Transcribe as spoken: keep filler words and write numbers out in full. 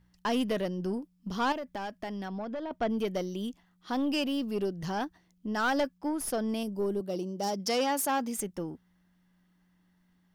ಐದರಂದು ಭಾರತ ತನ್ನ ಮೊದಲ ಪಂದ್ಯದಲ್ಲಿ ಹಂಗೆರಿ ವಿರುದ್ಧ ನಾಲ್ಕು ಸೊನ್ನೆ ಗೋಲುಗಳಿಂದ ಜಯ ಸಾಧಿಸಿತು.